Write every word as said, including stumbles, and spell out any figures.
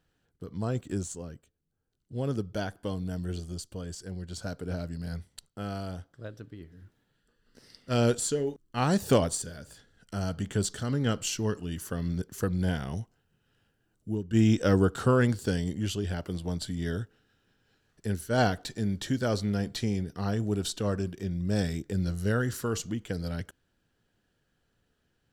But Mike is like one of the backbone members of this place, and we're just happy to have you, man. Uh, Glad to be here. Uh, so I thought, Seth, uh, because coming up shortly from from now will be a recurring thing. It usually happens once a year. In fact, in two thousand nineteen, I would have started in May, in the very first weekend that I